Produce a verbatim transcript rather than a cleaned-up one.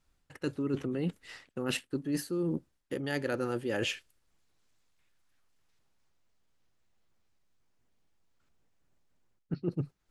arquitetura também. Então acho que tudo isso eh, me agrada na viagem.